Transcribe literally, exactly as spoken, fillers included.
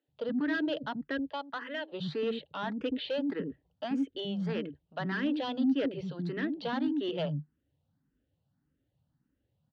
त्रिपुरा में अब तक का पहला विशेष आर्थिक क्षेत्र एस ई जेड बनाए जाने की अधिसूचना जारी की है।